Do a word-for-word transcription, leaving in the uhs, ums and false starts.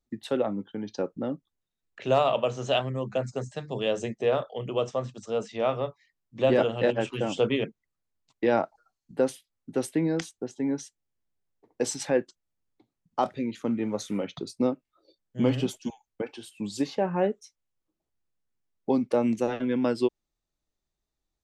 die Zölle angekündigt hat, ne? Klar, aber das ist ja einfach nur ganz, ganz temporär, sinkt der und über zwanzig bis dreißig Jahre bleibt er Ja, dann halt ja, ja, dementsprechend klar. stabil. Ja, das, das Ding ist, das Ding ist, es ist halt abhängig von dem, was du möchtest, ne? Mhm. Möchtest du, möchtest du Sicherheit und dann sagen wir mal so,